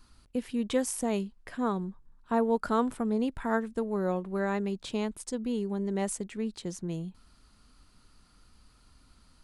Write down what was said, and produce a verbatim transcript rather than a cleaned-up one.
If you just say, "Come," I will come from any part of the world where I may chance to be when the message reaches me.